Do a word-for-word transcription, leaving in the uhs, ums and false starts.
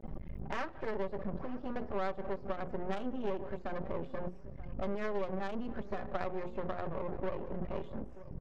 After, there's a complete hematologic response in ninety-eight percent of patients and nearly a ninety percent five-year survival rate in patients.